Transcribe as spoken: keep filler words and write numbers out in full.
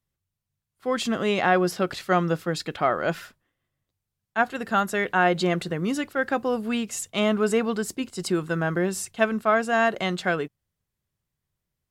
Fortunately, I was hooked from the first guitar riff. After the concert, I jammed to their music for a couple of weeks and was able to speak to two of the members, Kevin Farzad and Charlie.